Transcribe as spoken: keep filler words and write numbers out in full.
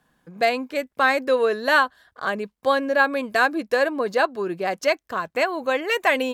बँकेंत पांय दवरला आनी पंदरा मिण्टां भितर म्हज्या भुरग्याचें खातें उगडलें ताणीं.